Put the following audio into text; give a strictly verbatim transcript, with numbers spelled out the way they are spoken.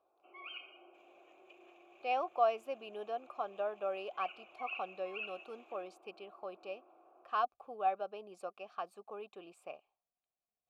তেওঁ কয় যে বিনোদন খণ্ডৰ দৰেই আতিথ্য খণ্ডইও নতুন পৰিস্থিতিৰ সৈতে খাপ খুওৱাৰ বাবে নিজকে সাজু কৰি তুলিছে।